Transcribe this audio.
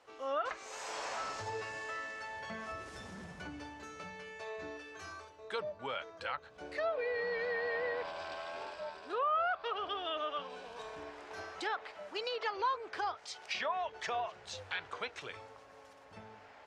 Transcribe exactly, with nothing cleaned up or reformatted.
Good work, Duck. Duck, we need a long cut. Short cut. And quickly.